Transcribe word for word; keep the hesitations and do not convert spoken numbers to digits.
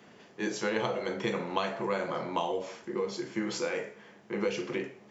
it's very hard to maintain a mic right in my mouth because it feels like maybe I should put it